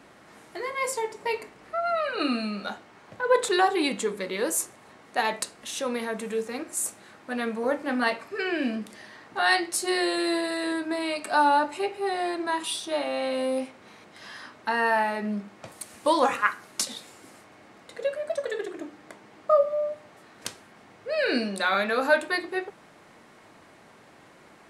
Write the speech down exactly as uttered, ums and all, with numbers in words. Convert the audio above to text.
And then I started to think, hmm, I watch a lot of YouTube videos that show me how to do things when I'm bored, and I'm like, hmm, I want to make a papier-mâché um, bowler hat. Hmm, now I know how to make a paper.